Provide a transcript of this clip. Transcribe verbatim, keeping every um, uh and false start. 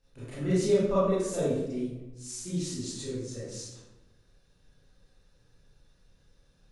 The Committee of Public Safety ceases to exist.